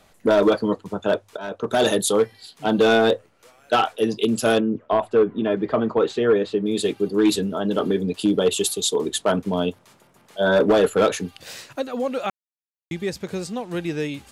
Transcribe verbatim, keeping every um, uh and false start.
uh, working with propeller, uh, Propellerhead, sorry, and uh, that is in turn, after you know becoming quite serious in music with Reason, I ended up moving to Cubase just to sort of expand my uh, way of production. And I wonder, uh, Cubase, because it's not really the